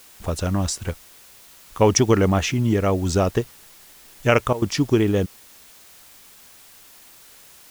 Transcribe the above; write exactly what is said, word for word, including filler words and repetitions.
în fața noastră. Cauciucurile mașinii erau uzate, iar cauciucurile